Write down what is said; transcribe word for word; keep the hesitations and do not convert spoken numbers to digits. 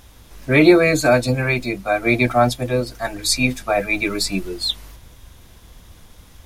Radio waves are generated by radio transmitters and received by radio receivers.